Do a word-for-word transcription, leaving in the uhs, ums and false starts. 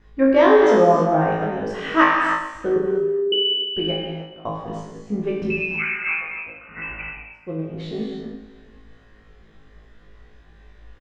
Your gowns are all right, but those hats, the began office, convicting explanation.